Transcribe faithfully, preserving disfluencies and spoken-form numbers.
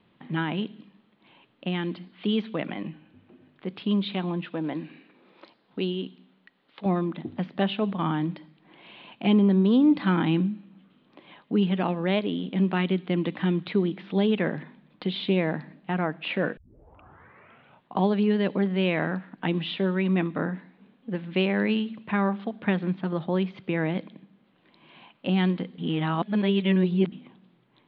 night, and these women, the Teen Challenge women, we formed a special bond. And in the meantime, we had already invited them to come two weeks later to share at our church. All of you that were there, I'm sure, remember the very powerful presence of the Holy Spirit. And